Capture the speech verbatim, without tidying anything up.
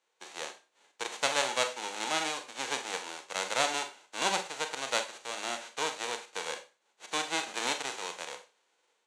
Друзья, представляем вашему вниманию ежедневную программу «Новости законодательства» на «Что делать ТВ». В студии Дмитрий Золотарев.